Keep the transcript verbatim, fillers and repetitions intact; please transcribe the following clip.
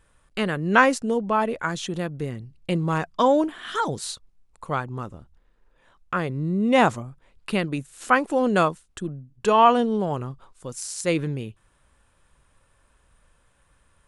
And a nice nobody I should have been in my own house, cried Mother. I never can be thankful enough to darling Lorna for saving me.